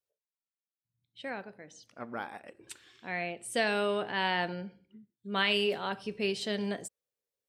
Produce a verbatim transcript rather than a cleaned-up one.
Sure, I'll go first. All right. All right. So um, my occupation